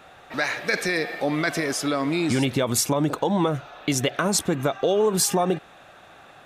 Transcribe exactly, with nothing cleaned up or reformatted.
Unity of Islamic Ummah is the aspect that all of Islamic